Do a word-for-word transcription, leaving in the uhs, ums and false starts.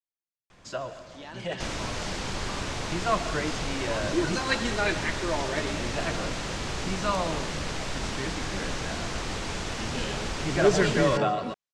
Self. Yeah. He's all crazy. Uh, it's not like he's not an actor already. Exactly. He's all conspiracy theorist now. He got a whole show about.